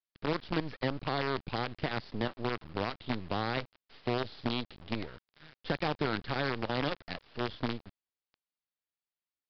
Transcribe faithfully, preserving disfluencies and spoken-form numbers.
Sportsman's Empire Podcast Network, brought to you by Full Sneak Gear. Check out their entire lineup at full sneak